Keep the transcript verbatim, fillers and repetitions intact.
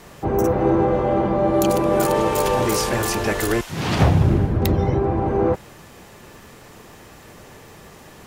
All these fancy decorations.